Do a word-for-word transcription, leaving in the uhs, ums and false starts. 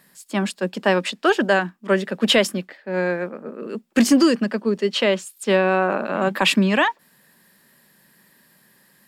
с тем, что Китай вообще тоже, да, вроде как участник, э, претендует на какую-то часть э, Кашмира.